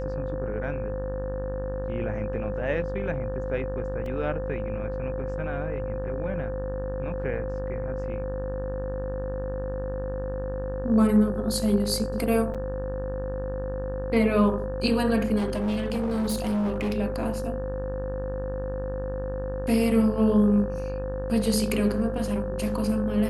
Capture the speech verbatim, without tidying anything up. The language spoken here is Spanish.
gastos son súper grandes. Y la gente nota eso y la gente está dispuesta a ayudarte y no, eso no cuesta nada y hay gente buena. ¿No crees que es así? Bueno, o sea, yo sí creo, pero, y bueno, al final también alguien nos ayudó a abrir la casa, pero pues yo sí creo que me pasaron muchas cosas malas